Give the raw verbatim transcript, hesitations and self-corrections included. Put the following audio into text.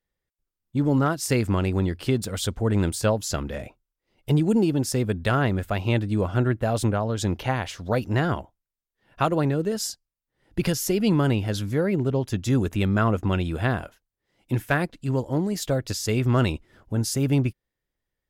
You will not save money when your kids are supporting themselves someday. And you wouldn't even save a dime if I handed you one hundred thousand dollars in cash right now. How do I know this? Because saving money has very little to do with the amount of money you have. In fact, you will only start to save money when saving becomes